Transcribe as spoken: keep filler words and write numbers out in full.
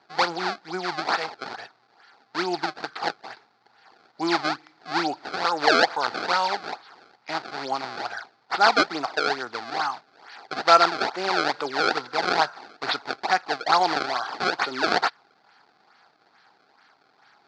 then we, we will be safeguarded. We will be protected. We will be we will care well for ourselves and for one another. It's not about being holier than thou. It's about understanding that the Word of God is a protective element in our hearts and minds.